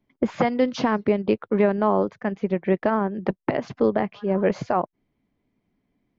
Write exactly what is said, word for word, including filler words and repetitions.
Essendon champion Dick Reynolds considered Regan the best fullback he ever saw.